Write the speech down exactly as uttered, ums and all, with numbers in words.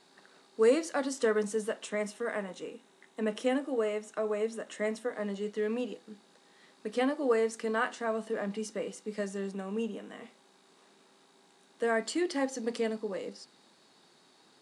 Waves are disturbances that transfer energy, and mechanical waves are waves that transfer energy through a medium. Mechanical waves cannot travel through empty space because there is no medium there. There are two types of mechanical waves.